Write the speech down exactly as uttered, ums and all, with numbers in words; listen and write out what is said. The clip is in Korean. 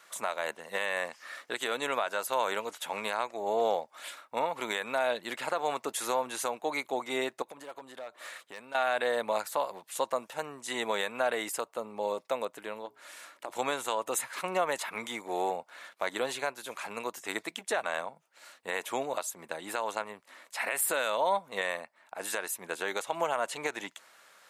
나가야 돼. 예. 이렇게 연휴를 맞아서 이런 것도 정리하고, 어? 그리고 옛날, 이렇게 하다 보면 또 주섬주섬, 꼬깃꼬깃, 또 꼼지락꼼지락, 옛날에 뭐 써, 썼던 편지, 뭐 옛날에 있었던 뭐 어떤 것들 이런 거 다 보면서 또 상념에 잠기고, 막 이런 시간도 좀 갖는 것도 되게 뜻깊지 않아요? 예, 좋은 것 같습니다. 이사오삼 님, 잘했어요. 예. 아주 잘했습니다. 저희가 선물 하나 챙겨드릴게요.